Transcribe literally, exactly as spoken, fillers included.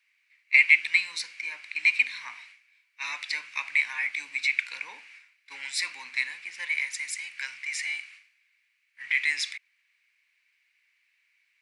Edit नहीं हो सकती आपकी। लेकिन हाँ, आप जब अपने आरटीओ विजिट करो तो उनसे बोल देना कि सर ऐसे ऐसे गलती से डिटेल्स